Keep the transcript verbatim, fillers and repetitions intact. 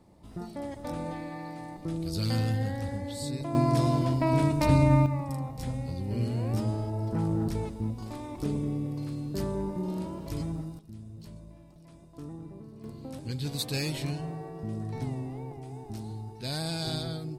'Cause I'm sitting on the top of the world. Went to the station, down